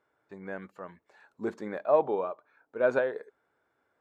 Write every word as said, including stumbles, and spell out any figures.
them from lifting the elbow up. But as I